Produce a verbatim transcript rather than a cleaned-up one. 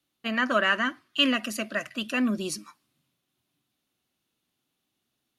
Arena Dorada en la que se practica nudismo.